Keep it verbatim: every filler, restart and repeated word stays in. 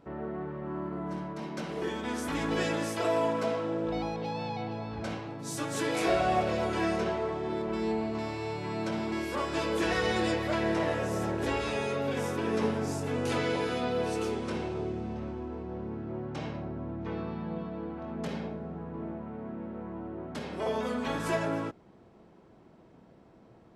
All the